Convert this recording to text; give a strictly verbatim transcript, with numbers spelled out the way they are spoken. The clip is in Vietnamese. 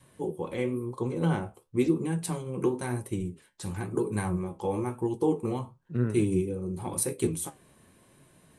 Bộ của em có nghĩa là ví dụ nhá, trong Dota thì chẳng hạn đội nào mà có macro tốt đúng không? Ừ. Thì ờ, họ sẽ kiểm soát